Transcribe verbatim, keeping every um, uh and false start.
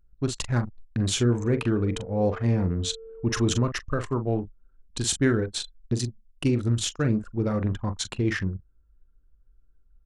was tapped and served regularly to all hands, which was much preferable to spirits, as it gave them strength without intoxication.